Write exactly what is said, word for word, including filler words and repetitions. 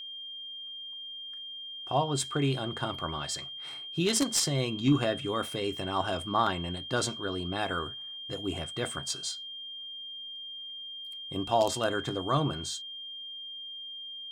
Paul is pretty uncompromising. He isn't saying you have your faith and I'll have mine, and it doesn't really matter that we have differences. In Paul's letter to the Romans,